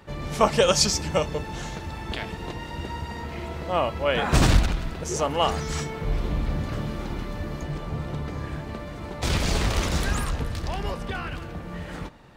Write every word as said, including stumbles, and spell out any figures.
Fuck it, let's just go. Okay. Oh, wait. This is unlocked.